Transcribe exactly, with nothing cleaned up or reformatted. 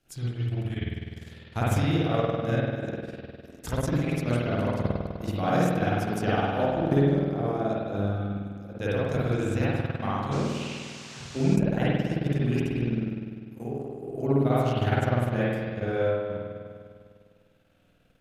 Hat sie, äh, trotzdem kriege ich zum Beispiel einen Doktor. Ich weiß, der hat sozial auch Probleme, aber äh, der Doktor wird sehr pragmatisch und eigentlich mit dem richtigen holographischen Herzanfleck äh,